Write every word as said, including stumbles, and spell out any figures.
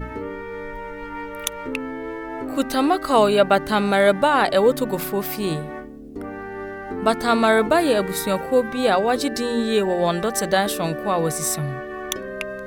Kutamaka ya Batamareba e wotogofo fie. Batamareba ye abusuakuo bi a wagye din yie wo wondoteda hwonko a wasisam.